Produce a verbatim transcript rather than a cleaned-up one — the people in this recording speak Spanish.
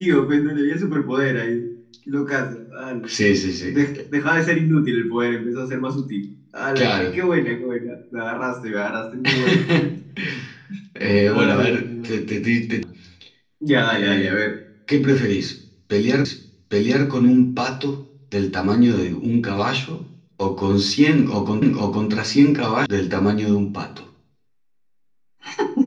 Digo, pues no le dio el superpoder ahí. Qué locazo. Ala. Sí, sí, sí. Dej- dejaba de ser inútil el poder, empezó a ser más útil. Ala, qué, Claro. qué buena, qué buena. Me agarraste, me agarraste, muy buena. Eh, bueno, a Ay, ver, amigo. te, te- te- te- Ya, dale, dale, a eh, ver. ¿qué preferís? ¿Pelear, pelear con un pato del tamaño de un caballo o con cien o, con, o contra cien caballos del tamaño de un pato?